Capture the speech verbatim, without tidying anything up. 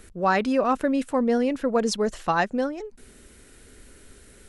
Why do you offer me four million dollars for what is worth five million dollars?